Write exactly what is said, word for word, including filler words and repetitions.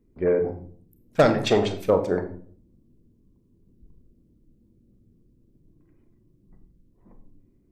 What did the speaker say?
Good. Time to change the filter.